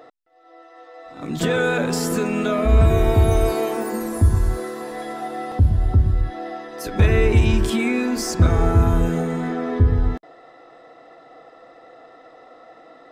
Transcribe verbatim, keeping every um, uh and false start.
I'm just enough to make you smile.